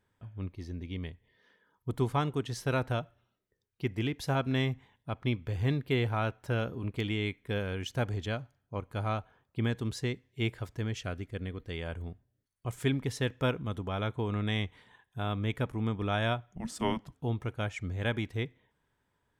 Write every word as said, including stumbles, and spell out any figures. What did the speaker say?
उनकी ज़िंदगी में। वो तूफ़ान कुछ इस तरह था कि दिलीप साहब ने अपनी बहन के हाथ उनके लिए एक रिश्ता भेजा और कहा कि मैं तुमसे एक हफ़्ते में शादी करने को तैयार हूँ। और फिल्म के सेट पर मधुबाला को उन्होंने मेकअप रूम में बुलाया और साथ ओम प्रकाश मेहरा भी थे।